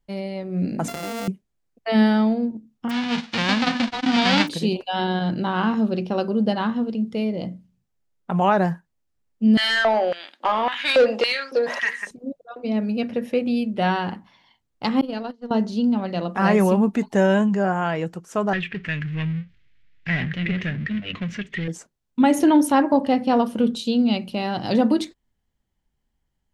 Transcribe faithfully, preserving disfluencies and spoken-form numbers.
Não. Ai, tem uma Acre. gigante na, na árvore, que ela gruda na árvore inteira. Amora? Não. Ai, meu Deus, eu esqueci o nome, é a minha preferida. Ai, ela é geladinha, olha, ela Ai, eu parece. amo pitanga. Ai, eu tô com saudade de pitanga. Vamos. É, Ai, também, pitanga, também. com certeza. Mas tu não sabe qual que é aquela frutinha que é. Jabuticaba.